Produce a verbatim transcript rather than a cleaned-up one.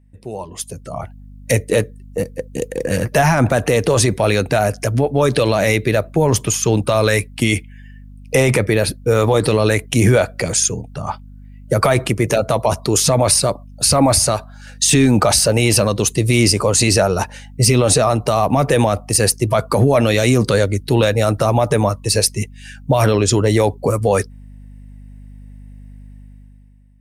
puolustetaan. Et, et, et, et, tähän pätee tosi paljon tämä, että voitolla ei pidä puolustussuuntaa leikkiä, eikä pidä voitolla leikkiä hyökkäyssuuntaa. Ja kaikki pitää tapahtua samassa, samassa synkassa niin sanotusti viisikon sisällä, niin silloin se antaa matemaattisesti, vaikka huonoja iltojakin tulee, niin antaa matemaattisesti mahdollisuuden joukkueen voittaa.